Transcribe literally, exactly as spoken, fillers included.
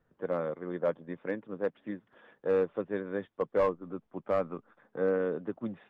terá realidades diferentes, mas é preciso uh, fazer este papel de deputado uh, de conhecer